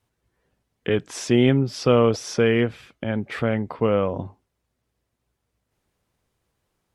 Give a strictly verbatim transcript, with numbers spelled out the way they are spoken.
It seemed so safe and tranquil.